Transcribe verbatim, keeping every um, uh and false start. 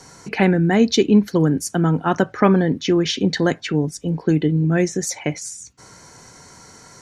He became a major influence among other prominent Jewish intellectuals, including Moses Hess.